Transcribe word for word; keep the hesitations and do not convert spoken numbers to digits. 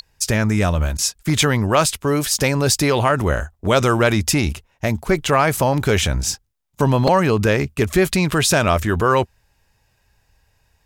Stand the elements, featuring rust-proof stainless steel hardware, weather-ready teak, and quick-dry foam cushions. For Memorial Day, get fifteen percent off your Burrow